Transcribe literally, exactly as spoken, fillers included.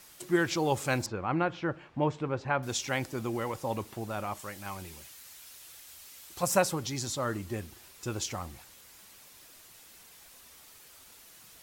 spiritual offensive. I'm not sure most of us have the strength or the wherewithal to pull that off right now anyway. Plus, that's what Jesus already did to the strong man.